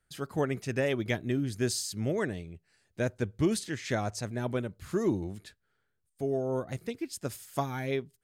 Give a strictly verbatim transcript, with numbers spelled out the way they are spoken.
This recording today, we got news this morning that the booster shots have now been approved for, I think it's the five